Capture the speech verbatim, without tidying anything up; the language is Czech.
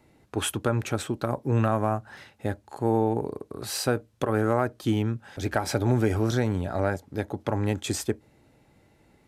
Postupem času ta únava jako se projevila tím, říká se tomu vyhoření, ale jako pro mě čistě